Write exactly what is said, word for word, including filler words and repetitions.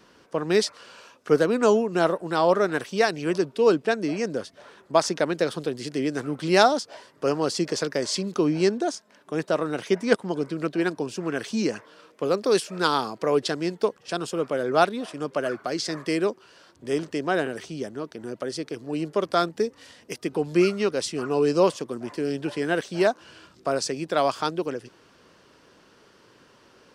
por mes, pero también una, un ahorro de energía a nivel de todo el plan de viviendas. Básicamente que son treinta y siete viviendas nucleadas, podemos decir que cerca de cinco viviendas con este ahorro energético es como que no tuvieran consumo de energía. Por lo tanto es un aprovechamiento ya no solo para el barrio, sino para el país entero del tema de la energía, ¿no? Que me parece que es muy importante este convenio que ha sido novedoso con el Ministerio de Industria y Energía para seguir trabajando con la